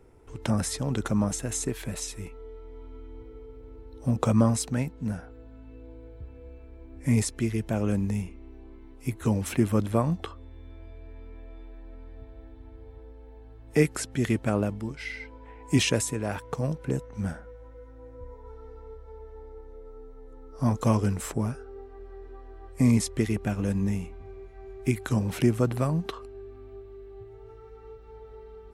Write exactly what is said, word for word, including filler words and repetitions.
nos tensions de commencer à s'effacer. On commence maintenant. Inspirez par le nez et gonflez votre ventre. Expirez par la bouche et chassez l'air complètement. Encore une fois, inspirez par le nez et gonflez votre ventre.